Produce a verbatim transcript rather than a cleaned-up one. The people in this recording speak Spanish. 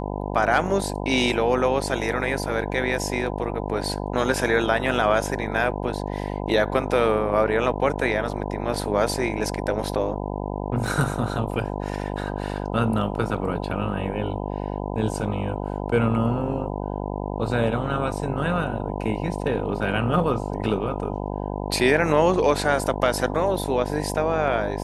paramos y luego luego salieron ellos a ver qué había sido porque pues no les salió el daño en la base ni nada, pues, y ya cuando abrieron la puerta ya nos metimos a su base y les quitamos todo. Pues, no, pues aprovecharon ahí del, del sonido, pero no, o sea, era una base nueva, ¿qué dijiste? O sea, eran nuevos los vatos. Sí, eran nuevos, o sea, hasta para ser nuevos su base sí estaba